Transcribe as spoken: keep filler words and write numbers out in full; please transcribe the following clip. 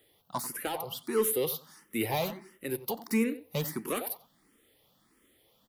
Als het gaat om speelsters die hij in de top tien heeft gebracht